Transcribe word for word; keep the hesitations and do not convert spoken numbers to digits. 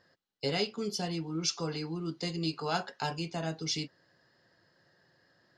Eraikuntzari buruzko liburu teknikoak argitaratu zituen.